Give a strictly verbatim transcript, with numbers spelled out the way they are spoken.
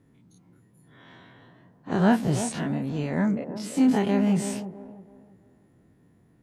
I love this time of year. It seems like everything's